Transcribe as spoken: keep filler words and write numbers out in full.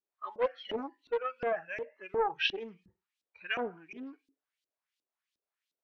Han var kjent for å være et råskinn, kranglende